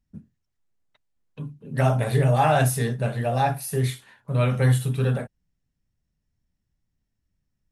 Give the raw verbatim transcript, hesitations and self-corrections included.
ga- das galáxias, das galáxias, quando eu olho para a estrutura da